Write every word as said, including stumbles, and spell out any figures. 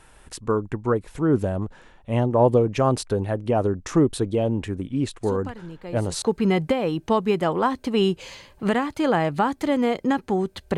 to break through them, and although Johnston had gathered troops again to the eastward, and a skupine D i pobjeda u Latviji vratila je vatrene na put